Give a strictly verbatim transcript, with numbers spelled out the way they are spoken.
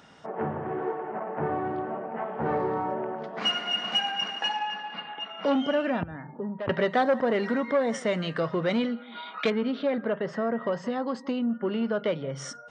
Un programa interpretado por el Grupo Escénico Juvenil que dirige el profesor José Agustín Pulido Telles.